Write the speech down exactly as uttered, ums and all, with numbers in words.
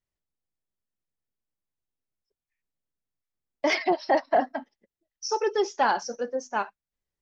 Só para testar, só para testar.